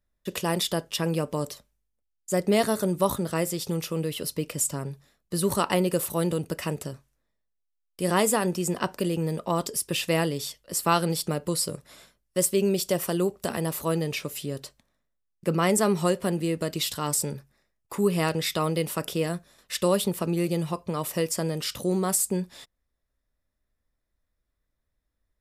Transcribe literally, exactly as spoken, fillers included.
Kleinstadt Changjobod. Seit mehreren Wochen reise ich nun schon durch Usbekistan, besuche einige Freunde und Bekannte. Die Reise an diesen abgelegenen Ort ist beschwerlich, es fahren nicht mal Busse, weswegen mich der Verlobte einer Freundin chauffiert. Gemeinsam holpern wir über die Straßen. Kuhherden stauen den Verkehr, Storchenfamilien hocken auf hölzernen Strommasten,